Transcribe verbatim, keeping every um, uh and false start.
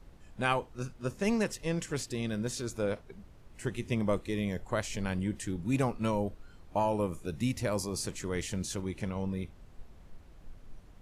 Now, the, the thing that's interesting, and this is the tricky thing about getting a question on YouTube, we don't know all of the details of the situation, so we can only